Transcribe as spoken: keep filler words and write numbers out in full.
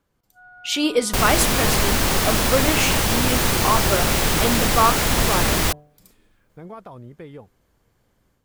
She is Vice President of British Youth Opera in the Bach Choir. 南瓜岛泥备用。